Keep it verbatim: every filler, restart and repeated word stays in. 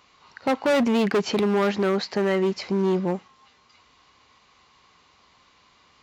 Какой двигатель можно установить в Ниву?